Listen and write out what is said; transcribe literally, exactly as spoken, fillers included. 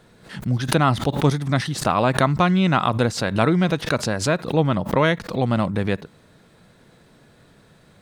Můžete nás podpořit v naší stálé kampani na adrese darujme tečka cz lomeno projekt lomeno devět.